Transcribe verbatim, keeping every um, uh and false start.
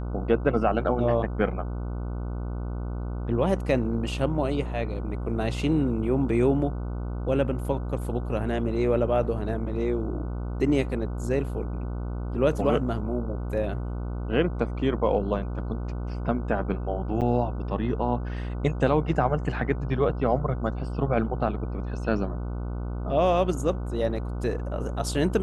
وبجد انا زعلان قوي ان احنا اه، كبرنا. الواحد كان مش همه اي حاجة، يعني كنا عايشين يوم بيومه، ولا بنفكر في بكرة هنعمل ايه ولا بعده هنعمل ايه، والدنيا كانت زي الفل. دلوقتي الواحد وغير مهموم وبتاع. التفكير بقى، والله انت كنت بتستمتع بالموضوع بطريقة. انت لو جيت عملت الحاجات دي دلوقتي عمرك ما تحس ربع المتعة اللي كنت بتحسها زمان. اه اه بالظبط، يعني كنت عشان انت